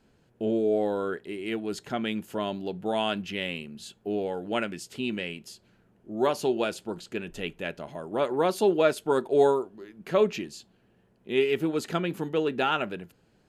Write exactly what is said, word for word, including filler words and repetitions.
or it was coming from LeBron James or one of his teammates, Russell Westbrook's going to take that to heart. Ru- Russell Westbrook or coaches, if it was coming from Billy Donovan, if